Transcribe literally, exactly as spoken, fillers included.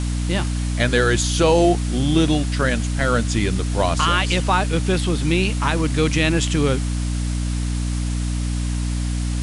Yeah. And there is so little transparency in the process. I, if I if this was me, I would go, Janice, to a